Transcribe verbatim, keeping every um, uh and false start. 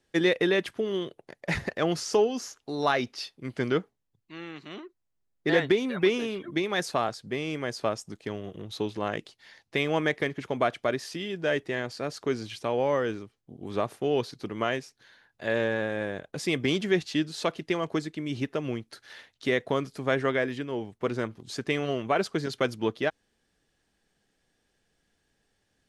Ele, é- ele é tipo um. É um Souls Light, entendeu? Uhum. Ele é É, bem, é muito bem, antigo. bem mais fácil, bem mais fácil do que um, um Souls-like. Tem uma mecânica de combate parecida, aí tem as, as coisas de Star Wars, usar força e tudo mais. É, assim, é bem divertido, só que tem uma coisa que me irrita muito, que é quando tu vai jogar ele de novo. Por exemplo, você tem um- várias coisinhas pra desbloquear.